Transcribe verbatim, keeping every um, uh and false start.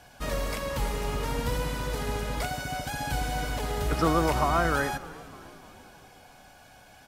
It's a little high right